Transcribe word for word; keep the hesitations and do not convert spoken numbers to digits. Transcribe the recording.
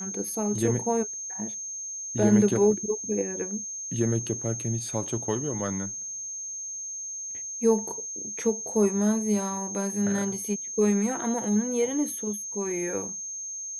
da salça Yeme koymuyorlar. Ben yemek de yap bol bol koyarım. yemek yaparken hiç salça koymuyor mu annen? Yok, çok koymaz ya. O bazen He. neredeyse hiç koymuyor ama onun yerine sos koyuyor.